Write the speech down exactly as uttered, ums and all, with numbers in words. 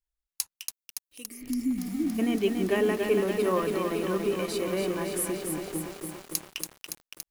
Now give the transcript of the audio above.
Benedict Ngala kelo joode Nairobi e sherehe mag siku kuu.